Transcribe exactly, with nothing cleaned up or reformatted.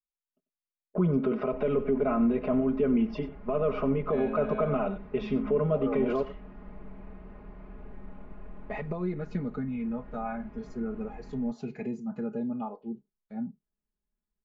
Quinto, il fratello più grande, che ha molti amici, va dal suo amico avvocato Canal e si informa di che Isotto... بحب قوي ماثيو ماكوني اللي هو بتاع انترستيلر ده، بحسه ممثل كاريزما كده دايما على طول، فاهم؟